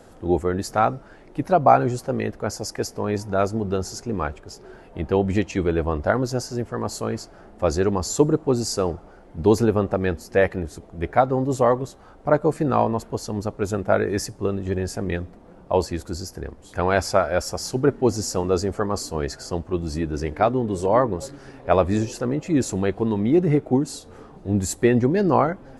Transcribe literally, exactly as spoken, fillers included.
do governo do estado, que trabalham justamente com essas questões das mudanças climáticas. Então o objetivo é levantarmos essas informações, fazer uma sobreposição dos levantamentos técnicos de cada um dos órgãos, para que ao final nós possamos apresentar esse plano de gerenciamento aos riscos extremos. Então essa, essa sobreposição das informações que são produzidas em cada um dos órgãos, ela visa justamente isso, uma economia de recursos, um dispêndio menor